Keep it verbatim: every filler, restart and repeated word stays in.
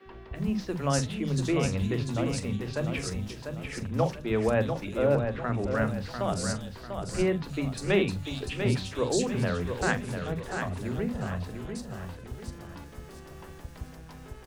Any civilized human being in this nineteenth century should not be aware that the Earth travelled round the Sun appeared to be to me such an extraordinary fact that I can't really realise it.